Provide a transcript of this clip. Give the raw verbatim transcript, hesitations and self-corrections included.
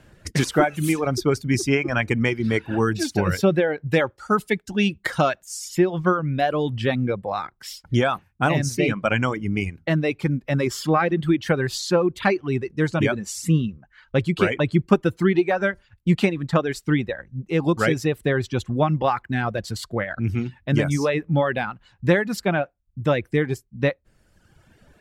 Describe to me what I'm supposed to be seeing, and I could maybe make words Just, for it. So they're they're perfectly cut silver metal Jenga blocks. Yeah, I don't and see they, them, but I know what you mean. And they can and they slide into each other so tightly that there's not yep. even a seam. Like you can't right. like you put the three together, you can't even tell there's three there. It looks right. as if there's just one block now that's a square, mm-hmm. and then yes. you lay more down. They're just gonna like they're just they.